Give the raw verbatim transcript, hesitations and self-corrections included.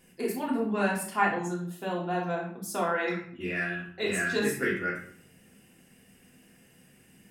It's one of the worst titles in film ever. I'm sorry. Yeah, it's yeah, just... it's pretty dreadful.